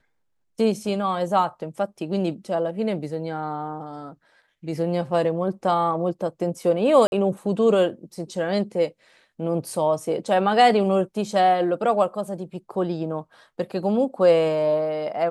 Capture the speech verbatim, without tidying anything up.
Sì, sì, no, esatto, infatti, quindi cioè, alla fine bisogna, bisogna fare molta, molta attenzione. Io in un futuro, sinceramente, non so se, cioè magari un orticello, però qualcosa di piccolino, perché comunque è